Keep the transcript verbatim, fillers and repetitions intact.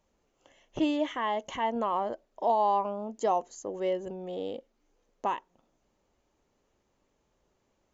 He had carried on jobs with me, but